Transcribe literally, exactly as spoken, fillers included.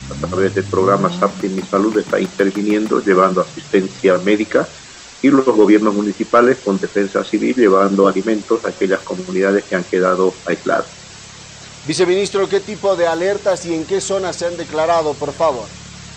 a través del programa SAPTI Mi Salud está interviniendo, llevando asistencia médica, y los gobiernos municipales con defensa civil llevando alimentos a aquellas comunidades que han quedado aisladas. Viceministro, ¿qué tipo de alertas y en qué zonas se han declarado, por favor?